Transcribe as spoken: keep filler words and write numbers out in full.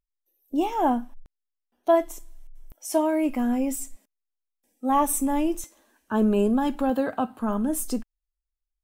Yeah, but sorry, guys. Last night, I made my brother a promise to